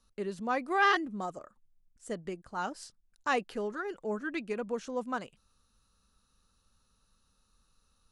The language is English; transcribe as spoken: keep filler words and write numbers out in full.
"It is my grandmother," said Big Klaus. "I killed her in order to get a bushel of money."